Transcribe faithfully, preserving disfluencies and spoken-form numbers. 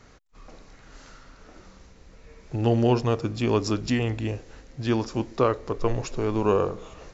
но можно это делать за деньги делать вот так потому что я дурак